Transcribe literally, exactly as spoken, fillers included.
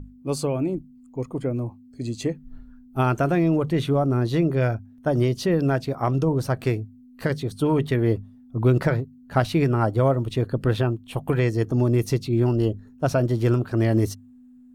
老师你过过着呢自己吃啊当然我这需要拿这个但你吃那就俺们都是给开始做这个跟开开始那叫我们去个不是chocolate这么你自己用的那三节节目可能你